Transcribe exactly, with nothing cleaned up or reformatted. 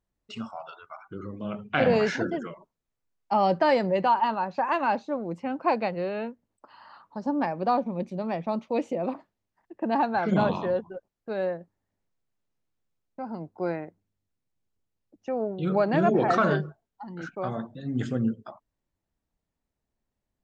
挺好的，对吧？比如说什么爱马对，它这，仕这种。呃，倒也没到爱马仕，爱马仕五千块，感觉好像买不到什么，只能买双拖鞋吧，可能还买不是吗？到靴子。对，就很贵。就因为我那个因为我看着牌子，啊，你说。啊，你说你说